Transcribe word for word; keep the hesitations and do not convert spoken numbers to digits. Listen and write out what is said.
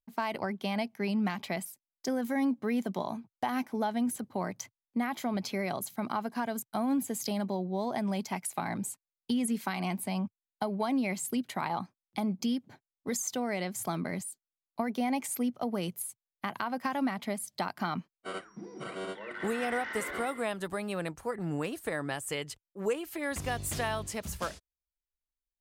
certified organic green mattress, delivering breathable, back-loving support, natural materials from Avocado's own sustainable wool and latex farms, easy financing, a one-year sleep trial, and deep, restorative slumbers. Organic sleep awaits at avocado mattress dot com. We interrupt this program to bring you an important Wayfair message. Wayfair's got style tips for